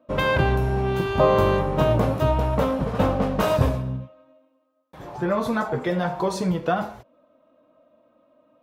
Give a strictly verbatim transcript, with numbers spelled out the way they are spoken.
Tenemos una pequeña cocinita